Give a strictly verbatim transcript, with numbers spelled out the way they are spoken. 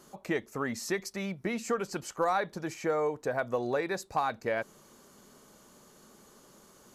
Kick three sixty. Be sure to subscribe to the show to have the latest podcast.